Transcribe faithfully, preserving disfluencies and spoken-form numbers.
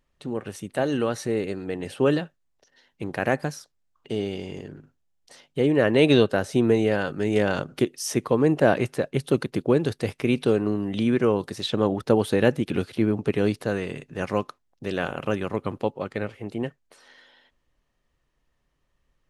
Último recital lo hace en Venezuela, en Caracas. eh, y hay una anécdota así media, media, que se comenta, esta, esto que te cuento está escrito en un libro que se llama Gustavo Cerati, que lo escribe un periodista de, de rock, de la radio Rock and Pop acá en Argentina.